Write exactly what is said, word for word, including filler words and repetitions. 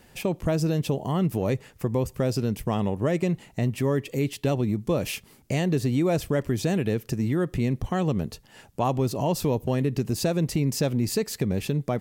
special presidential envoy for both Presidents Ronald Reagan and George H W Bush, and as a U S representative to the European Parliament. Bob was also appointed to the seventeen seventy-six Commission by